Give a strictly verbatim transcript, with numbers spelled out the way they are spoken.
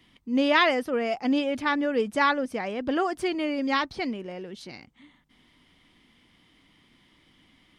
နေရတယ်ဆိုတဲ့အနေအထားမျိုးတွေကြားလို့ဆရာရဲ့ဘလို့အခြေအနေတွေများဖြစ်နေလဲလို့ရှင်